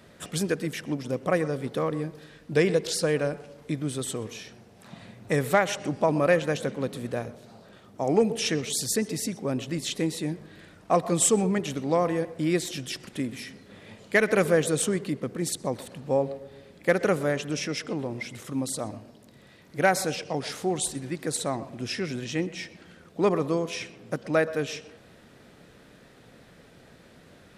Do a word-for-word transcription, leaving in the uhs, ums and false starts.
representativos clubes da Praia da Vitória, da Ilha Terceira e dos Açores. É vasto o palmarés desta coletividade. Ao longo dos seus sessenta e cinco anos de existência, alcançou momentos de glória e êxitos desportivos, quer através da sua equipa principal de futebol, quer através dos seus escalões de formação. Graças ao esforço e dedicação dos seus dirigentes, colaboradores, atletas,